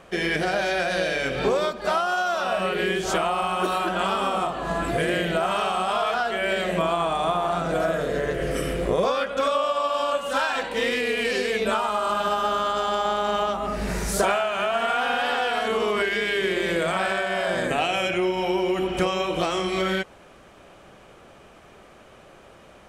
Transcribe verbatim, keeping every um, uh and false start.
है पुकार शाना हिला के मांगे उठो सकीना सैर हुई है न रूठो गम